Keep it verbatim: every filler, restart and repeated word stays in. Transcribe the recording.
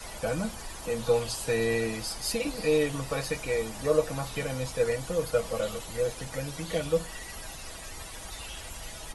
mexicana. Entonces, sí, eh, me parece que yo lo que más quiero en este evento, o sea, para lo que yo estoy planificando,